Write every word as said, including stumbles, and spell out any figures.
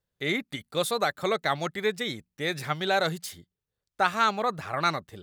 ଏଇ ଟିକସ ଦାଖଲ କାମଟିରେ ଯେ ଏତେ ଝାମେଲା ରହିଛି, ତାହା ଆମର ଧାରଣା ନଥିଲା!